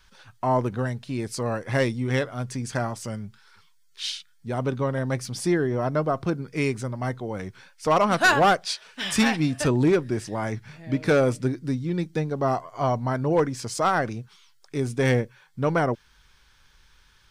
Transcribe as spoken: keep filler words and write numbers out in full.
all the grandkids, or hey, you hit auntie's house and shh, y'all better go in there and make some cereal. I know about putting eggs in the microwave. So I don't have to watch T V to live this life, because the, the unique thing about uh, minority society is that no matter